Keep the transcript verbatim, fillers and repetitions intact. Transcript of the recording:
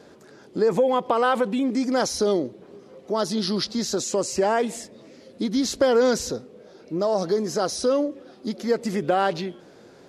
levou uma palavra de indignação com as injustiças sociais e de esperança na organização e criatividade